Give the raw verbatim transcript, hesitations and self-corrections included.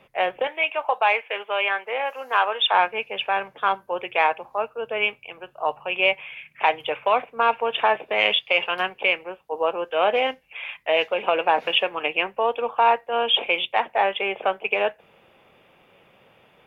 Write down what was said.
ضمن اینکه خب برای سه روز آینده رو نوار شرقی کشور هم باد گرد و خاک رو داریم. امروز آبهای خلیج فارس مواج هستش. تهران هم که امروز غبار رو داره، گاهی حالا وزش ملایم باد رو خواهد داشت. هجده درجه سانتیگراد